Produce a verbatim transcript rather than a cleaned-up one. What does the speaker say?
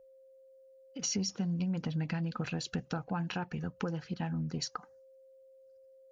Existen límites mecánicos respecto a cuán rápido puede girar un disco.